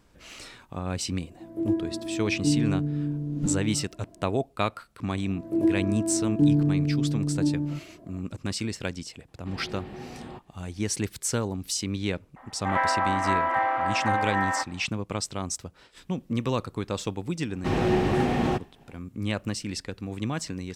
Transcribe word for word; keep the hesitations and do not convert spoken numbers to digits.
э, семейное. Ну, то есть все очень сильно зависит от того, как к моим границам и к моим чувствам, кстати, относились родители. Потому что э, если в целом в семье сама по себе идея личных границ, личного пространства, ну, не была какой-то особо выделенной, вот, прям не относились к этому внимательно,